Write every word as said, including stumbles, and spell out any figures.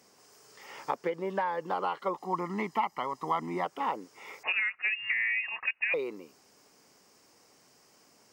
A pene na na la kalkura ni tata o tuanu ia tani. Eni.